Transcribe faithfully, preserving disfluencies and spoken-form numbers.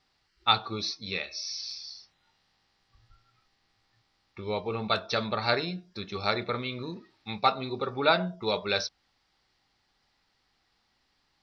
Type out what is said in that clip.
Agus Yes. dua puluh empat jam per hari, tujuh hari per minggu, empat minggu per bulan, dua belas